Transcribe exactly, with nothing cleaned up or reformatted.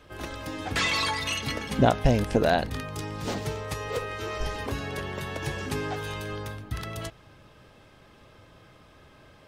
Not paying for that.